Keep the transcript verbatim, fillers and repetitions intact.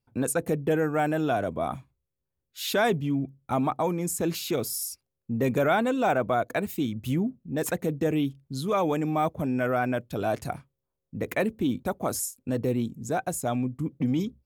na tsakar daren ranar Laraba, sha biyu a ma'aunin Celsius. Daga ranar Laraba ƙarfe biyu na tsakar dare zuwa wani makon na ranar Talata, da ƙarfe takwas na dare za a samu ɗumi